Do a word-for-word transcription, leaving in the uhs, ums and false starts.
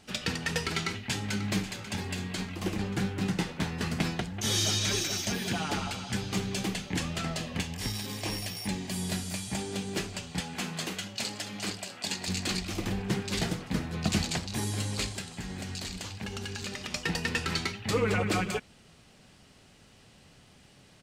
Ooh, la, la, la.